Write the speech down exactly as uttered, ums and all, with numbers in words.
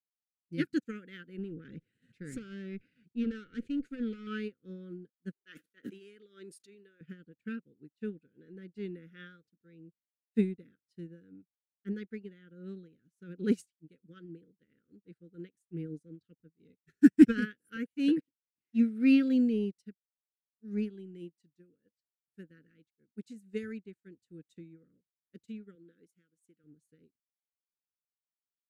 You yep. have to throw it out anyway. True. So, you know, I think rely on the fact that the airlines do know how to travel with children, and they do know how to bring food out to them, and they bring it out earlier. So at least you can get one meal down before the next meal's on top of you. But I think you really need to, really need to do it for that age group, which is very different to a two-year-old. A two-year-old knows how to sit on the seat.